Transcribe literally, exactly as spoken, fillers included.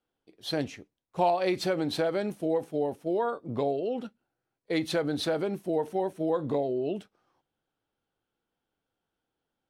sent you. Call eight seven seven, four four four, GOLD, eight seven seven, four four four, GOLD.